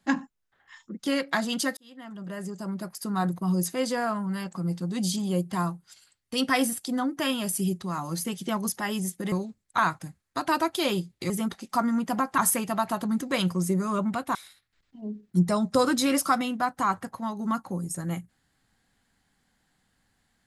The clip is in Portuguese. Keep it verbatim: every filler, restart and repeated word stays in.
Porque a gente aqui, né, no Brasil tá muito acostumado com arroz e feijão, né, comer todo dia e tal. Tem países que não têm esse ritual. Eu sei que tem alguns países, por exemplo, batata. Batata, ok. Eu, exemplo, que come muita batata, aceita batata muito bem. Inclusive, eu amo batata. Sim. Então, todo dia eles comem batata com alguma coisa, né?